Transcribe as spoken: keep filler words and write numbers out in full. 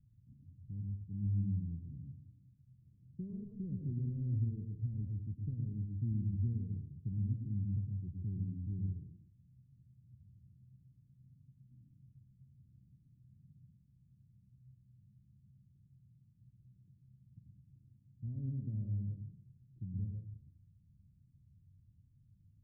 So let's look at what Elizabeth has to say to Job tonight in chapter thirty-three. How God conducts